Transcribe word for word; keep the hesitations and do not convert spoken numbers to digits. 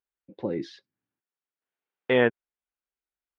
place. And